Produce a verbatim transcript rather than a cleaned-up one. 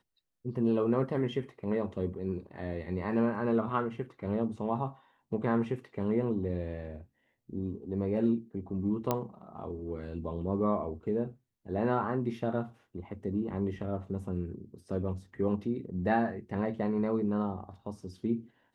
انت لو ناوي تعمل شيفت كارير، طيب إن آه يعني انا انا لو هعمل شيفت كارير بصراحه، ممكن اعمل شيفت كارير ل لمجال في الكمبيوتر او البرمجه او كده، لان انا عندي شغف في الحته دي، عندي شغف مثلا السايبر سيكيورتي ده تراك، يعني ناوي ان انا اتخصص فيه.